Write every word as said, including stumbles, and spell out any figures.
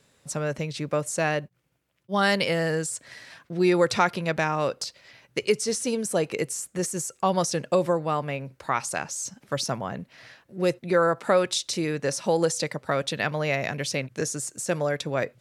some of the things you both said. One is we were talking about, it just seems like it's this is almost an overwhelming process for someone. With your approach to this holistic approach, and Emily, I understand this is similar to what